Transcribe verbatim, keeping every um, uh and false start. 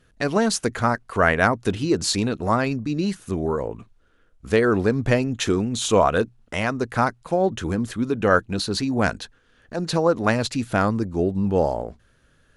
At last the cock cried out that he had seen it lying beneath the world. There Limpang Chung sought it, and the cock called to him through the darkness as he went, until at last he found the golden ball.